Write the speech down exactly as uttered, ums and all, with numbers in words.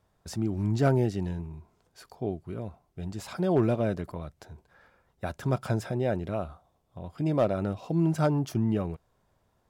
가슴이 웅장해지는 스코어고요. 왠지 산에 올라가야 될 것 같은 야트막한 산이 아니라 어, 흔히 말하는 험산준령,